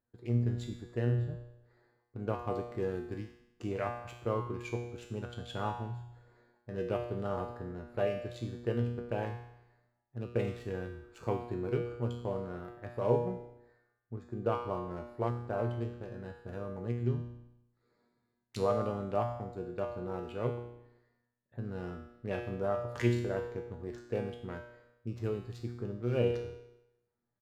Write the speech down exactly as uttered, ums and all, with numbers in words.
het intensieve tennissen. Een dag had ik uh, drie keer afgesproken, dus 's ochtends, 's middags en 's avonds. En de dag daarna had ik een uh, vrij intensieve tennispartij. En opeens uh, schoot het in mijn rug, was het gewoon uh, even over. Moest ik een dag lang uh, vlak thuis liggen en even helemaal niks doen. Langer dan een dag, want uh, de dag daarna dus ook. En uh, ja, vandaag of gisteren eigenlijk heb ik nog weer getennist, maar niet heel intensief kunnen bewegen.